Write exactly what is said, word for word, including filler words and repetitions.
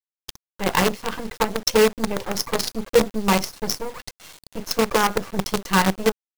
Bei einfachen Qualitäten wird aus Kostengründen meist versucht, die Zugabe von Titandioprid